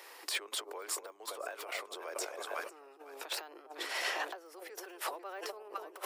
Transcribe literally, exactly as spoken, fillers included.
zu bolzen, da musst du einfach schon so weit sein. Verstanden. Also so viel zu den Vorbereitungen.